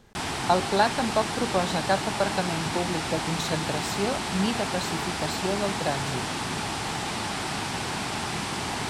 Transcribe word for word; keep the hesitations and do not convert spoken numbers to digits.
El Pla tampoc proposa cap aparcament públic de concentració ni de pacificació del trànsit.